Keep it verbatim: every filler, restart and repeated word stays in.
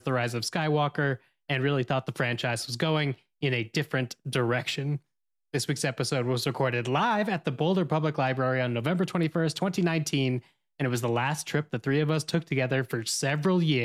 The Rise of Skywalker and really thought the franchise was going in a different direction. This week's episode was recorded live at the Boulder Public Library on November twenty-first, twenty nineteen, and it was the last trip the three of us took together for several years.